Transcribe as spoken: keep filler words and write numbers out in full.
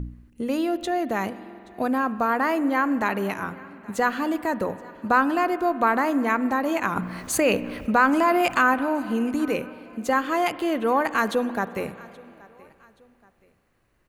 ᱞᱟᱹᱭ ᱚᱪᱚᱭᱮᱫᱟᱭ ᱚᱱᱟ ᱵᱟᱲᱟᱭ ᱧᱟᱢ ᱫᱟᱲᱮᱭᱟᱜᱼᱟ ᱡᱟᱦᱟᱸ ᱞᱮᱠᱟ ᱫᱚ ᱵᱟᱝᱞᱟ ᱨᱮᱵᱚ ᱵᱟᱲᱟᱭ ᱧᱟᱢ ᱫᱟᱲᱮᱭᱟᱜᱼᱟ ᱥᱮ ᱵᱟᱝᱞᱟ ᱨᱮ ᱟᱨᱦᱚᱸ ᱦᱤᱱᱫᱤ ᱨᱮ ᱡᱟᱦᱟᱸᱭᱟᱜ ᱜᱮ ᱨᱚᱲ ᱟᱸᱡᱚᱢ ᱠᱟᱛᱮ